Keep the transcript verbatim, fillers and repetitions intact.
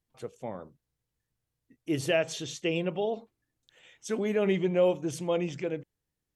to farm. Is that sustainable? So we don't even know if this money's going to